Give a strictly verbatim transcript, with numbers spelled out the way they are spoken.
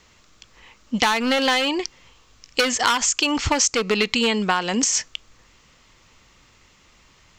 Diagonal line is asking for stability and balance.